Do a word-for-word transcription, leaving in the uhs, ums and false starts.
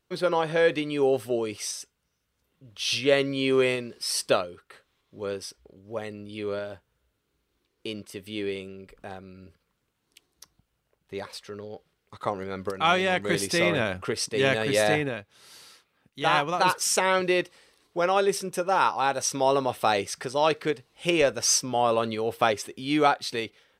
When I heard in your voice genuine stoke was when you were interviewing um, the astronaut. I can't remember her name. Oh yeah, I'm Christina. Really Christina. Yeah, Christina. Yeah, yeah that, well, that, that was... sounded. When I listened to that, I had a smile on my face because I could hear the smile on your face that you actually